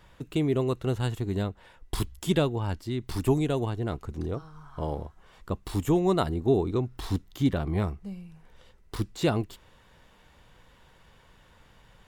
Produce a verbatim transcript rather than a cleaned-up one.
느낌 이런 것들은 사실 그냥 붓기라고 하지 부종이라고 하지는 않거든요. 아. 어, 그러니까 부종은 아니고 이건 붓기라면 네. 붓지 않기